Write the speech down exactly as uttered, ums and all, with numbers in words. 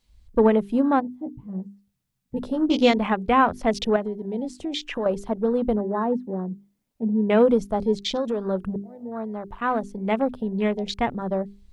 But when a few months had passed, the king began to have doubts as to whether the minister's choice had really been a wise one, and he noticed that his children lived more and more in their palace and never came near their stepmother.